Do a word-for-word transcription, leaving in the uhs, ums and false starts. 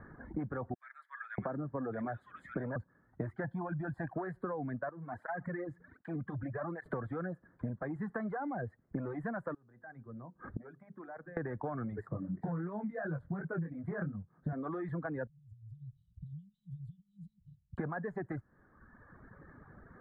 y preocuparnos por los demás. Por los demás. Primero, es que aquí volvió el secuestro, aumentaron masacres, quintuplicaron extorsiones. El país está en llamas, y lo dicen hasta los británicos, ¿no? Yo el titular de The Economist, Economist. Colombia a las puertas del infierno. O sea, no lo dice un candidato. Que más de setecientos